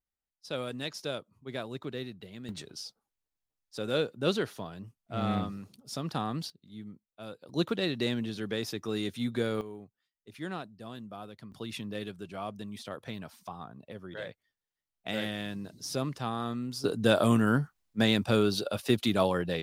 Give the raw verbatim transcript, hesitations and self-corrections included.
So uh, next up, we got liquidated damages. So th- those are fun. Mm. Um, sometimes you uh, liquidated damages are basically if you go, if you're not done by the completion date of the job, then you start paying a fine every right. day. And right. sometimes the owner may impose a fifty dollars a day